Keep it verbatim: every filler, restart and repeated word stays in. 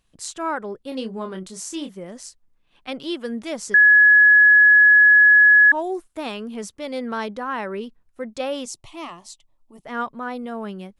startle any woman to see this, and even this is the whole thing has been in my diary for days past without my knowing it.